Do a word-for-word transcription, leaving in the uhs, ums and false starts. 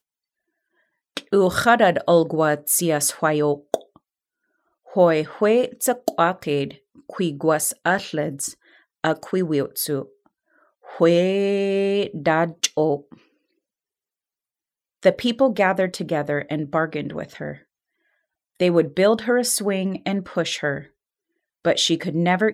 K'uchadad alguatias huayok. Hoi hue tzakwaked quiguas atleds a quiwiotsu. Hue dadcho. The people gathered together and bargained with her. They would build her a swing and push her, but she could never